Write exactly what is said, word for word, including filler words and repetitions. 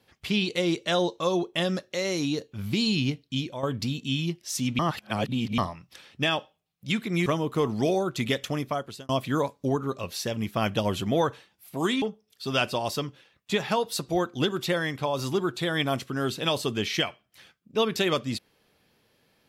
P A L O M A V E R D E C B dot com. Now, you can use promo code ROAR to get twenty-five percent off your order of seventy-five dollars or more. Free, so that's awesome, to help support libertarian causes, libertarian entrepreneurs, and also this show. Let me tell you about these.